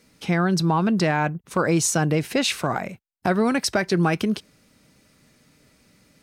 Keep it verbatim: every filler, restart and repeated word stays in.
Karen's mom and dad for a Sunday fish fry. Everyone expected Mike and